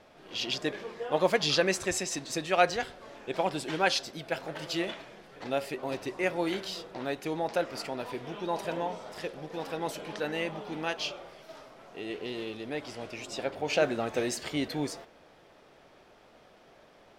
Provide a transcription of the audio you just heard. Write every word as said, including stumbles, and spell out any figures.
J'étais... Donc en fait, j'ai jamais stressé, c'est, c'est dur à dire. Et par contre, le, le match était hyper compliqué. On a fait, on était héroïque, on a été au mental parce qu'on a fait beaucoup d'entraînement, très, beaucoup d'entraînement sur toute l'année, beaucoup de matchs. Et, et les mecs, ils ont été juste irréprochables dans l'état d'esprit et tout.